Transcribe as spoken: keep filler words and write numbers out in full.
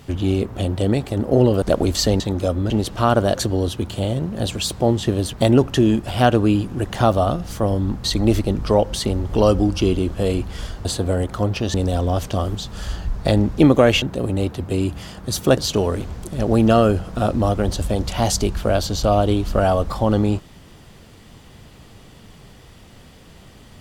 year pandemic, and all of it that we've seen in government is part of that, as flexible as we can, as responsive as, and look to how do we recover from significant drops in global G D P. So very conscious in our lifetimes. And immigration, that we need to be as flexible story. Uh, we know uh, migrants are fantastic for our society, for our economy.